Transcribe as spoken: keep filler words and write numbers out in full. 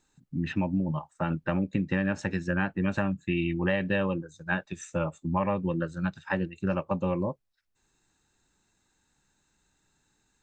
مش مضمونه. فانت ممكن تلاقي نفسك اتزنقت مثلا في ولاده، ولا اتزنقت في في مرض، ولا اتزنقت في حاجه زي كده لا قدر الله.